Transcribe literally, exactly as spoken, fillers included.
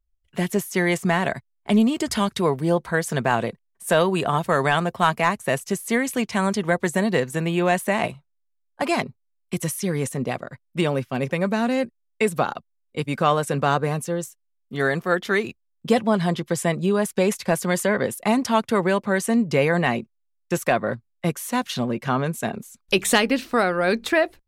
That's a serious matter, and you need to talk to a real person about it. So we offer around-the-clock access to seriously talented representatives in the U S A. Again, it's a serious endeavor. The only funny thing about it is Bob. If you call us and Bob answers, you're in for a treat. Get one hundred percent U S-based customer service and talk to a real person day or night. Discover exceptionally common sense. Excited for a road trip?